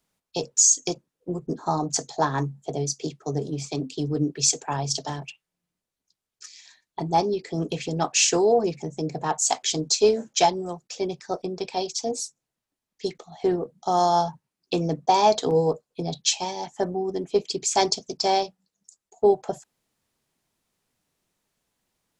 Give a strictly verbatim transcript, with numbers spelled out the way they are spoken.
it's, it wouldn't harm to plan for those people that you think you wouldn't be surprised about. And then you can, if you're not sure, you can think about section two, general clinical indicators. People who are in the bed or in a chair for more than fifty percent of the day, poor performance,